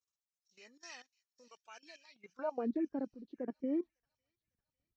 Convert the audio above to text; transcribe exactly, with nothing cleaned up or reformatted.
என்ன உங்க பல்லெல்லாம் இவ்வளவு மஞ்சள் கரை பிடிச்சு கிடக்கு?